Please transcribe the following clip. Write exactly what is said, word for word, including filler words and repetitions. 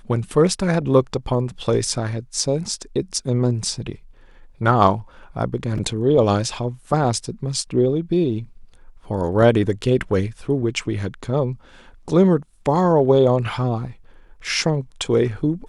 When first I had looked upon the place, I had sensed its immensity. Now I began to realize how vast it must really be, for already the gateway through which we had come glimmered far away on high, shrunk to a hoop